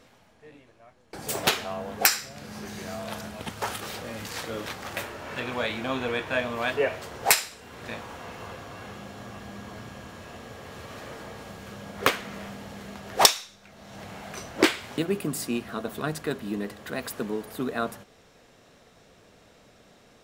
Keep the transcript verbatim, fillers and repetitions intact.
Okay, so take it away. You know the red tag on the right? Yeah. Okay. Here we can see how the FlightScope unit tracks the ball throughout